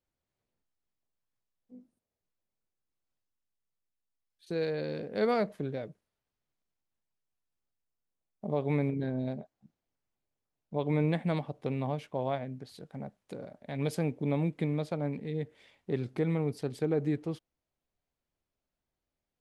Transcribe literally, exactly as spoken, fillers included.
بس آه، ايه رأيك في اللعبة؟ رغم ان رغم ان احنا ما حطيناهاش قواعد، بس كانت آه، يعني مثلا كنا ممكن مثلا ايه الكلمة المتسلسلة دي